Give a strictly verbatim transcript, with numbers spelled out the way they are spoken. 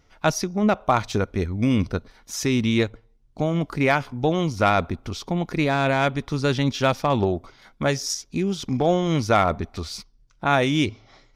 A segunda parte da pergunta seria como criar bons hábitos. Como criar hábitos a gente já falou, mas e os bons hábitos? Aí